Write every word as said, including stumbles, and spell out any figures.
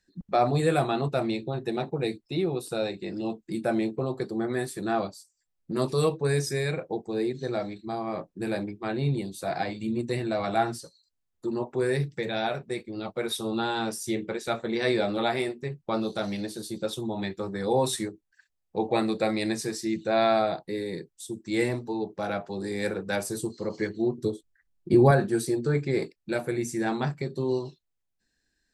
va muy de la mano también con el tema colectivo, o sea, de que no, y también con lo que tú me mencionabas. No todo puede ser o puede ir de la misma, de la misma línea, o sea, hay límites en la balanza. Tú no puedes esperar de que una persona siempre sea feliz ayudando a la gente cuando también necesita sus momentos de ocio o cuando también necesita eh, su tiempo para poder darse sus propios gustos. Igual, yo siento de que la felicidad más que todo